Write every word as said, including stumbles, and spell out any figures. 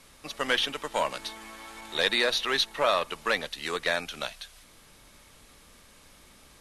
permission to perform it. Lady Esther is proud to bring it to you again tonight.